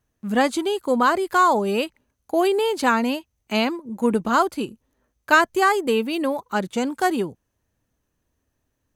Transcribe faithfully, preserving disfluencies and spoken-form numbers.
વ્રજની કુમારિકાઓએ કોઈને જાણે એમ ગૂઢભાવથી કાત્યાય દેવીનું અર્ચન કર્યું.